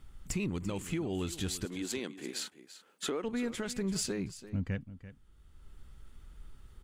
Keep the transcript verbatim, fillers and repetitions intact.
Teen with no fuel is just a museum piece. So it'll be interesting to see. Okay. Okay.